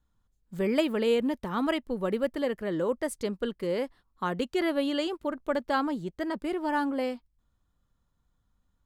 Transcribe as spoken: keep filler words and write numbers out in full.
வெள்ளை வெளேர்னு தாமரைப்பூ வடிவத்துல இருக்கற லோட்டஸ் டெம்பிளுக்கு அடிக்கற வெயிலையும் பொருட்படுத்தாம இத்தன பேர் வராங்களே.